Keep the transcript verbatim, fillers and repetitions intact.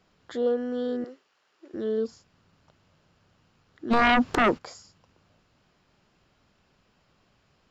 dreaming news, new books.